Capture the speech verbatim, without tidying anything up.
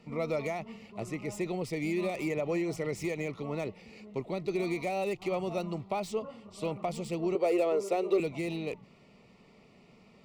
Un rato acá, así que sé cómo se vibra y el apoyo que se recibe a nivel comunal. Por cuanto creo que cada vez que vamos dando un paso, son pasos seguros para ir avanzando en lo que es el